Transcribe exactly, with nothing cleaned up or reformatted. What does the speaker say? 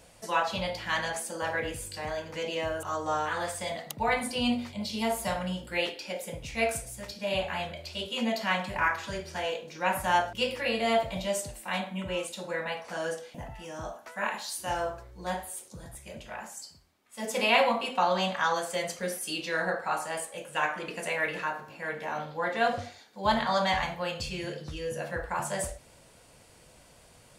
Watching a ton of celebrity styling videos a la Allison Bornstein, and she has so many great tips and tricks. So today I'm taking the time to actually play dress up, get creative, and just find new ways to wear my clothes that feel fresh. So let's let's get dressed. So today I won't be following Allison's procedure, her process exactly, because I already have a pared down wardrobe. But one element I'm going to use of her process